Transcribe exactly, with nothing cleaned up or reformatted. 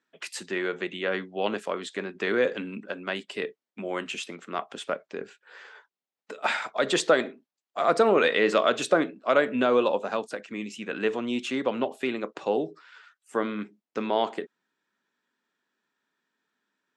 to do a video, one, if I was going to do it and and make it more interesting from that perspective. I just don't I don't know what it is. I just don't I don't know a lot of the health tech community that live on YouTube. I'm not feeling a pull from the market